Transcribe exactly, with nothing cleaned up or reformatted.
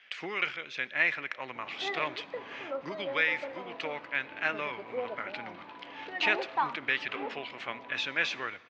Het vorige zijn eigenlijk allemaal gestrand. Google Wave, Google Talk en Allo, om het maar te noemen. Chat moet een beetje de opvolger van sms worden.